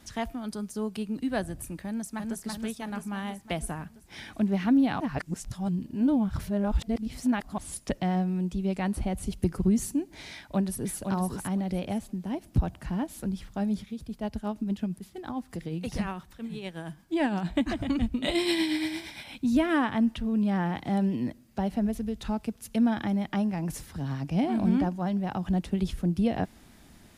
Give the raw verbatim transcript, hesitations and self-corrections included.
treffen und uns so gegenüber sitzen können. Das macht das, das Gespräch ja nochmal besser. Und wir haben hier auch ähm, die wir ganz herzlich begrüßen. Und es ist und auch es ist einer der ersten Live-Podcasts. Und ich freue mich richtig darauf und bin schon ein bisschen aufgeregt. Ich auch, Premiere. Ja. Ja, Antonia, ähm, bei Permissible Talk gibt es immer eine Eingangsfrage. Mhm. Und da wollen wir auch natürlich von dir